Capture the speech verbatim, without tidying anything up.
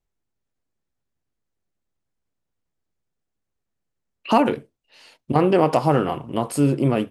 春？なんでまた春なの？夏、今